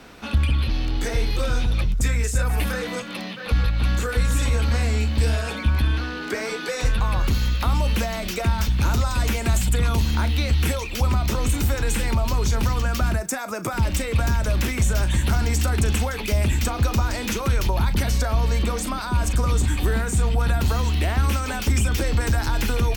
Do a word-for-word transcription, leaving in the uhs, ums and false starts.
Paper, do yourself a favor. Praise to your maker, baby. Uh, I'm a bad guy. I lie and I steal. I get pilt with my bros who feel the same emotion. Rolling by the tablet, by a table out of pizza. Honey start to twerk and talk about enjoyable. I catch the Holy Ghost, my eyes closed. Rehearsing what I wrote down on that piece of paper that I threw